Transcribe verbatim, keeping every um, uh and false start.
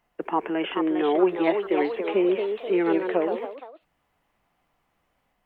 The population, no, yes, there is a case here on the coast.